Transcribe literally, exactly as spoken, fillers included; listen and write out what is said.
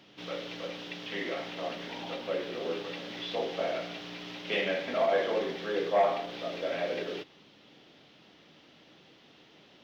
But, but gee, I'm telling you, the place that I worked with him, he's so fast. Came in, you know, I told him three o'clock, so I'm gonna have it here.